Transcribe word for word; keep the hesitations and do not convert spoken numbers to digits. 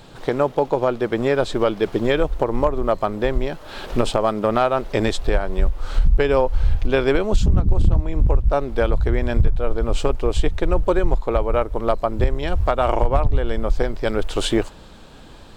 Que no pocos valdepeñeras y valdepeñeros, por mor de una pandemia, nos abandonaran en este año. Pero les debemos una cosa muy importante a los que vienen detrás de nosotros, y es que no podemos colaborar con la pandemia para robarle la inocencia a nuestros hijos.